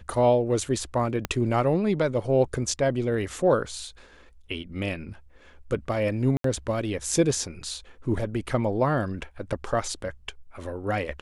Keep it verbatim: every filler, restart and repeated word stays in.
The call was responded to not only by the whole constabulary force, eight men, but by a numerous body of citizens who had become alarmed at the prospect of a riot.